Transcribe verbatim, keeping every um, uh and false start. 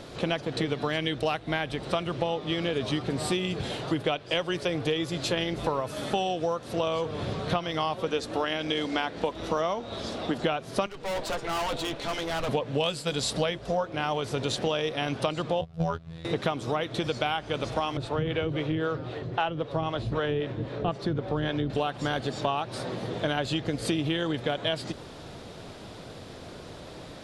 Connected to the brand new Blackmagic Thunderbolt unit. As you can see, we've got everything daisy chained for a full workflow coming off of this brand new MacBook Pro. We've got Thunderbolt technology coming out of what was the display port, now is the display and Thunderbolt port. It comes right to the back of the Promise RAID over here, out of the Promise RAID, up to the brand new Blackmagic box. And as you can see here, we've got S D